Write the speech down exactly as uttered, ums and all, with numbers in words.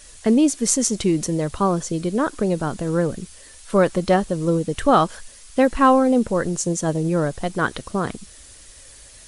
And these vicissitudes in their policy did not bring about their ruin, for at the death of Louis the Twelfth, their power and importance in southern Europe had not declined.